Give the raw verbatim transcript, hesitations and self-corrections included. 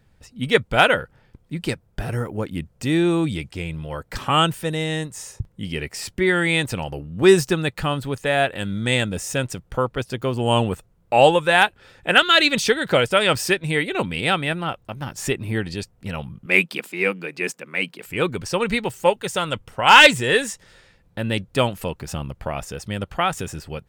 You get better. You get better at what you do. You gain more confidence. You get experience and all the wisdom that comes with that. And, man, the sense of purpose that goes along with all of that. And I'm not even sugarcoating. It's not like I'm sitting here. You know me. I mean, I'm not I'm not sitting here to just, you know, make you feel good just to make you feel good. But so many people focus on the prizes and they don't focus on the process. Man, the process is what